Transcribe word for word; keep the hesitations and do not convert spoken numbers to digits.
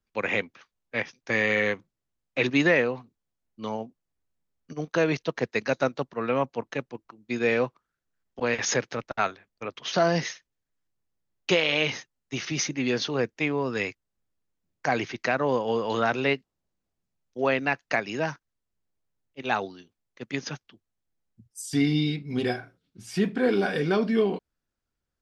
Por ejemplo, este, el video, no, nunca he visto que tenga tanto problema. ¿Por qué? Porque un video puede ser tratable, pero tú sabes que es difícil y bien subjetivo de calificar o, o- o darle buena calidad el audio. ¿Qué piensas tú? Sí, mira, siempre la- el audio